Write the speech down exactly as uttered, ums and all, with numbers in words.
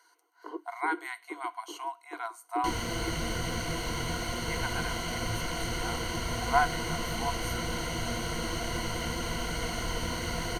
Раби Акива пошел и раздал некоторым Раби Акива.